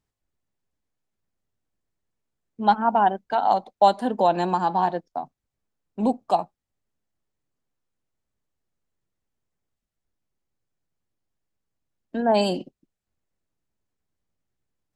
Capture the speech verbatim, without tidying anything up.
महाभारत का ऑथर कौन है, महाभारत का बुक का? नहीं।